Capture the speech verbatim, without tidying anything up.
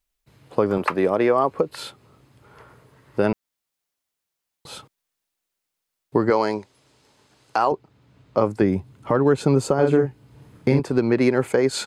Plug them to the audio outputs. Then we're going out of the hardware synthesizer into the MIDI interface